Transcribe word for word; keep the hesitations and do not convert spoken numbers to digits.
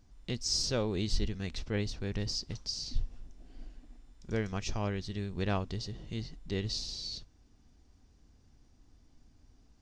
it's so easy to make sprays with this. It's very much harder to do without this. This